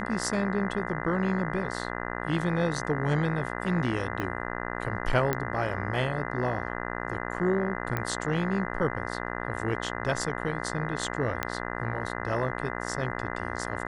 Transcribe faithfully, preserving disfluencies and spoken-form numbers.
descend into the burning abyss, even as the women of India do, compelled by a mad law, the cruel, constraining purpose of which desecrates and destroys the most delicate sanctities of